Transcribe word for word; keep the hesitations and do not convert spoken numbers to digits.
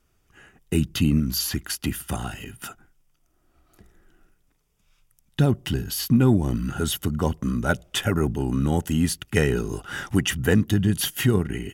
eighteen sixty-five. Doubtless no one has forgotten that terrible northeast gale which vented its fury